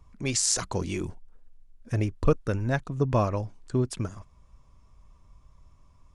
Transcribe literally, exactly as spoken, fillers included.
me suckle you." And he put the neck of the bottle to its mouth.